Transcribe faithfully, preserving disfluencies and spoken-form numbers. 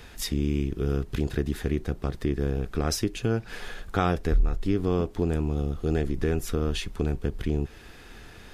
ții printre diferite partide clasice. Ca alternativă punem în evidență și punem pe prim